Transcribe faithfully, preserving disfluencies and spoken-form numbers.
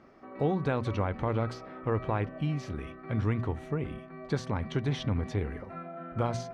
All Delta Dry products are applied easily and wrinkle-free, just like traditional material. Thus,